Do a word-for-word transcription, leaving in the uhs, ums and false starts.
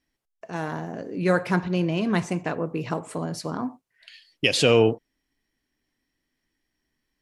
uh, your company name, I think that would be helpful as well. Yeah. So